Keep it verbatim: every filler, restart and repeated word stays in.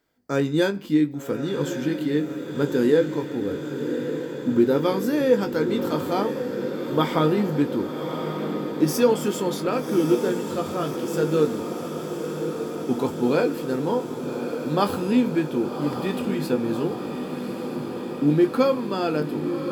un inyan qui est goufani, un sujet qui est matériel, corporel. Ou bedavarze hatalmid chacham mahariv beto. Et c'est en ce sens-là que le talmid chacham qui s'adonne au corporel, finalement, mahariv beto, il détruit sa maison, ou mekom ma'alato.